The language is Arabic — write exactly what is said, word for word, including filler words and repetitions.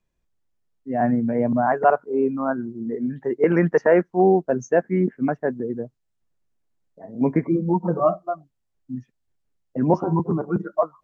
يعني ما يعني ما عايز اعرف ايه النوع اللي اللي انت ايه اللي انت شايفه فلسفي في مشهد زي ده. يعني ممكن يكون المخرج اصلا مش، المخرج ممكن ما يكونش قصده.